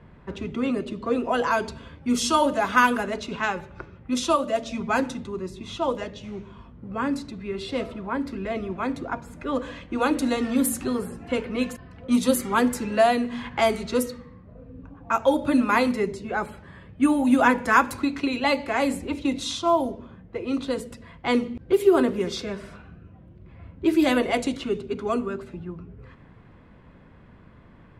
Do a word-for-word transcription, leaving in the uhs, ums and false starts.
But you're doing it, you're going all out. You show the hunger that you have. You show that you want to do this. You show that you want to be a chef. You want to learn. You want to upskill. You want to learn new skills, techniques. You just want to learn, and you just are open-minded. You have, you you adapt quickly. Like, guys, if you show the interest, and if you want to be a chef, if you have an attitude, it won't work for you.